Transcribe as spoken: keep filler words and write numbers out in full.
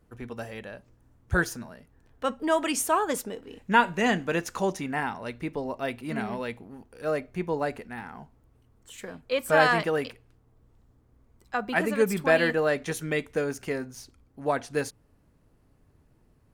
for people to hate it, personally. But nobody saw this movie. Not then, but it's culty now. Like people, like you know, mm. like like people like it now. It's true. It's. But uh, I think like, it, uh, I think it would be twenty better to like just make those kids watch this.